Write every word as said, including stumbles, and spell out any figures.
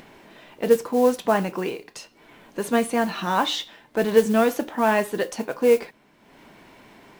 It is caused by neglect. This may sound harsh, but it is no surprise that it typically occurs